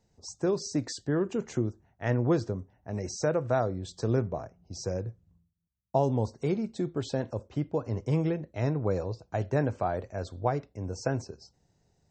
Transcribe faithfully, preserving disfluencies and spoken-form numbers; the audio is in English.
still seek spiritual truth and wisdom and a set of values to live by, he said. Almost eighty-two percent of people in England and Wales identified as white in the census.